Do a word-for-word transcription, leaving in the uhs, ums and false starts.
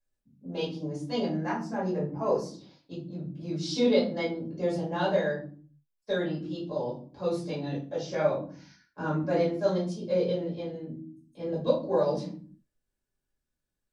making this thing, and that's not even post. You, you, you shoot it, and then there's another thirty people posting a, a show. Um, but in film and t in, in, in the book world,